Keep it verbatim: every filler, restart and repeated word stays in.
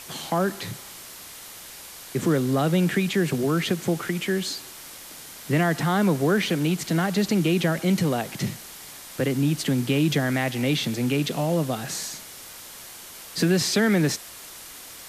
heart, if we're loving creatures, worshipful creatures, then our time of worship needs to not just engage our intellect, but it needs to engage our imaginations, engage all of us. So this sermon, this